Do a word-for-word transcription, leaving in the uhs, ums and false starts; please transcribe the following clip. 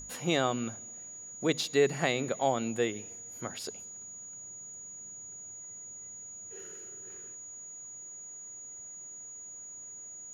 him which did hang on thee. Mercy.